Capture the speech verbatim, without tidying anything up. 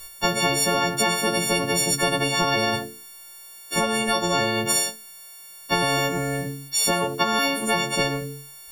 Okay, so I definitely think this is gonna be higher. Probably not loads. Um, so I reckon